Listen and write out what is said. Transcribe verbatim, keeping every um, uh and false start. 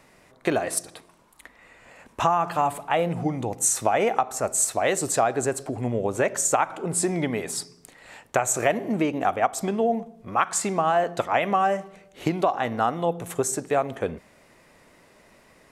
geleistet. Paragraph hundertzwei Absatz zwei Sozialgesetzbuch Nummer sechs sagt uns sinngemäß, dass Renten wegen Erwerbsminderung maximal dreimal hintereinander befristet werden können.